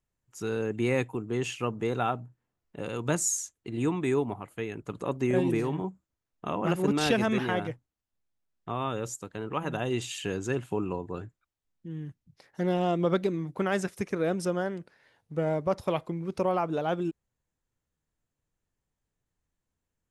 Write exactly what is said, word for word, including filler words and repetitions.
بياكل بيشرب بيلعب. آه، بس اليوم بيومه حرفيا، انت بتقضي يوم ايوه، بيومه. اه، ولا ما في كنتش دماغك شايل هم الدنيا. حاجه. اه يا اسطى، كان الواحد عايش زي الفل والله. مم. انا ما باجي ما بكون عايز افتكر ايام زمان، ب- بدخل على الكمبيوتر والعب الالعاب